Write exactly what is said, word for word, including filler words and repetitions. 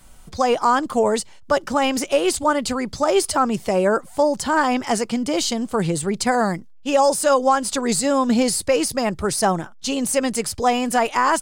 play encores, but claims Ace wanted to replace Tommy Thayer full-time as a condition for his return. He also wants to resume his spaceman persona. Gene Simmons explains, I asked